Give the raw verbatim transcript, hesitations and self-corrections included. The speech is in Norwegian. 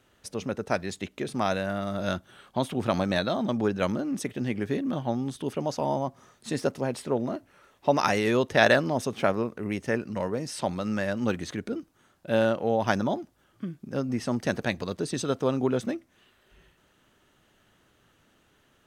som heter Terje Stykker, som er, uh, han sto frem i media, han bor i Drammen, sikkert en hyggelig fyr, men han sto frem og sa, han synes dette var helt strålende. Han eier jo T R N, altså Travel Retail Norway, sammen med Norgesgruppen uh, og Heinemann. Mm. De som tjente penger på dette, synes jo dette var en god løsning.